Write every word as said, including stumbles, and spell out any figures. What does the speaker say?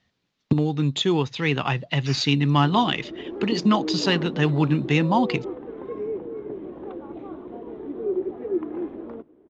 more than two or three that I've ever seen in my life. But it's not to say that there wouldn't be a market.